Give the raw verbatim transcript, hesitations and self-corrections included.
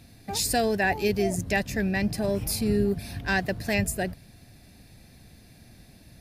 so that it is detrimental to uh, the plants that